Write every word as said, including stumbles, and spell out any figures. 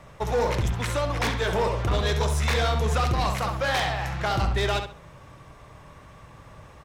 Expulsando o terror, não negociamos a nossa fé. Carateira